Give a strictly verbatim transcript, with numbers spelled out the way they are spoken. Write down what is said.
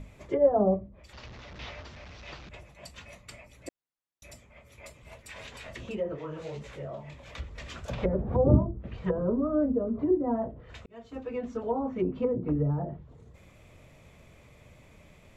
Still. He doesn't want to hold still. Careful. Come on, don't do that. You got you up against the wall, so you can't do that.